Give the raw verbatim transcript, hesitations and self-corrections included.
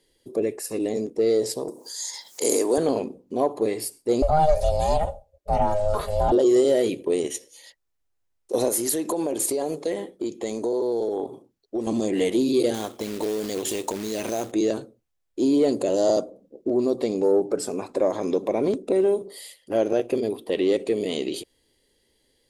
Súper excelente eso. Eh, bueno, no, pues tengo que tener para dar la idea y pues, o sea, sí soy comerciante y tengo una mueblería, tengo un negocio de comida rápida y en cada uno tengo personas trabajando para mí, pero la verdad que me gustaría que me dijeran.